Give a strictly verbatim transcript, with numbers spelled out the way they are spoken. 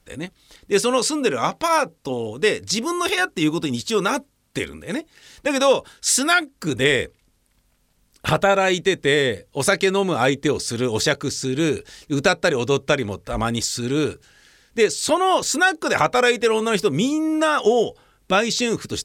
だよね。でその住んでるアパートで自分の部屋っていうことに一応なってるんだよね。だけどスナックで働いててお酒飲む相手をする、お酌する、歌ったり踊ったりもたまにする。でそのスナックで働いてる女の人みんなを売春婦とし